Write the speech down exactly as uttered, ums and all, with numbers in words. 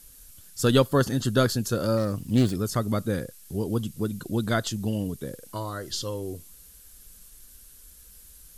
So your first introduction to uh, music, let's talk about that. What what what what got you going with that? All right, so